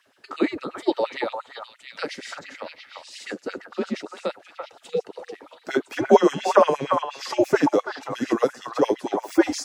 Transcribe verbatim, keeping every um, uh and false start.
可以能做到这样，但是实际上现在的科技手段做不到这样。对，苹果有一项收费的这么一个软体叫做 Face